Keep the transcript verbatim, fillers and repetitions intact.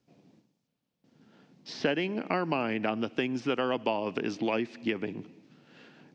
Setting our mind on the things that are above is life-giving.